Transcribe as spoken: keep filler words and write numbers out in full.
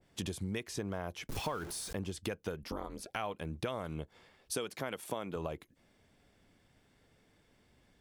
to just mix and match parts and just get the drums out and done. So it's kind of fun to like